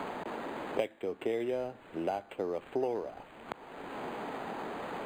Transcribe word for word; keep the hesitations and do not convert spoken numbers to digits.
Pectocaria lacriflora.